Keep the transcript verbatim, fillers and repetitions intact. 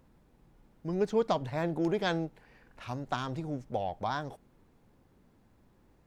มึงก็ช่วยตอบแทนกูด้วยกันทำตามที่กูบอกบ้าง